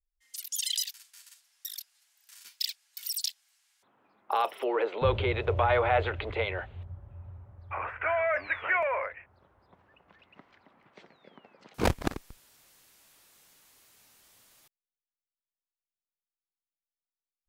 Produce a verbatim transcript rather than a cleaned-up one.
Op four has located the biohazard container. Store secured!